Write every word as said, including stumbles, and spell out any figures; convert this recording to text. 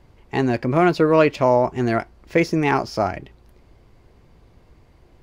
and the components are really tall and they're facing the outside.